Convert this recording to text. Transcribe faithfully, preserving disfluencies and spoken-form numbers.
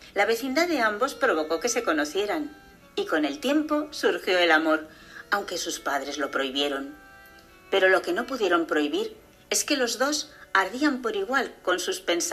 La vecindad de ambos provocó que se conocieran, y con el tiempo surgió el amor, aunque sus padres lo prohibieron. Pero lo que no pudieron prohibir es que los dos ardían por igual con sus pensamientos.